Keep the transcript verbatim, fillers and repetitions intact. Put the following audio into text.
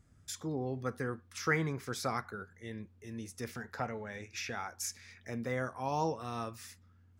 school, but they're training for soccer in, in these different cutaway shots. And they are all of